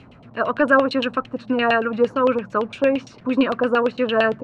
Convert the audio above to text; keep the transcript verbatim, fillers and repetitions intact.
Okazało się, że faktycznie ludzie są, że chcą przyjść. Później okazało się, że